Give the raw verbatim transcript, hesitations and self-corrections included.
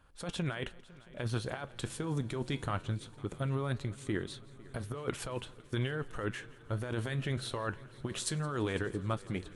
Such a night as was apt to fill the guilty conscience with unrelenting fears, as though it felt the near approach of that avenging sword which sooner or later it must meet.